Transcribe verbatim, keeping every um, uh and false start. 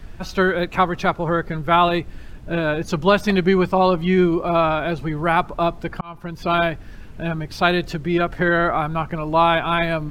Pastor at Calvary Chapel Hurricane Valley. Uh, it's a blessing to be with all of you uh, as we wrap up the conference. I am excited to be up here. I'm not going to lie. I am